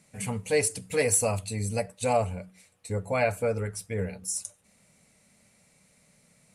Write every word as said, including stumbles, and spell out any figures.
from place to place after his lecture to acquire further experience.